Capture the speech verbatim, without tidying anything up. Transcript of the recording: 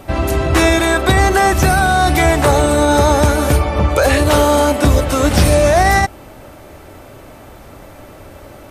तेरे बिन जागे ना पहना दूं तुझे।